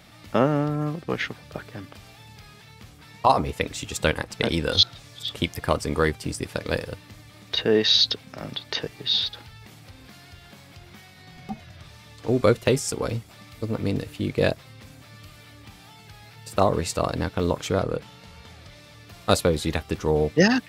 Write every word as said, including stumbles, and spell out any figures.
Uh, what do I shuffle back in? Part of me thinks you just don't activate either. Just keep the cards engraved to use the effect later. Taste and taste. Oh, both tastes away. Doesn't that mean that if you get start restart, it now kind of locks you out of it? I suppose you'd have to draw. Yeah,